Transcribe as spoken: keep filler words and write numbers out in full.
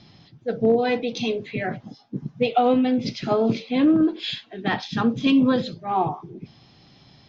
The boy became fearful. The omens told him that something was wrong.